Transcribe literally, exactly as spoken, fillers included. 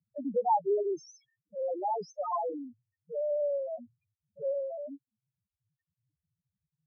os jogadores é, lá estão é, é,